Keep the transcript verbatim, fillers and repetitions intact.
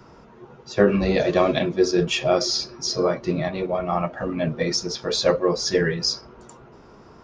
Certainly, I don't envisage us selecting anyone on a permanent basis for several series.